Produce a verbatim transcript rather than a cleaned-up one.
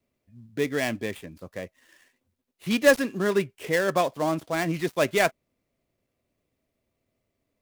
bigger ambitions, okay? He doesn't really care about Thrawn's plan. He's just like, yeah,